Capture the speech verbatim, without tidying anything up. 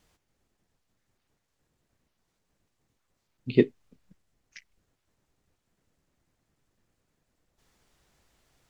Ge-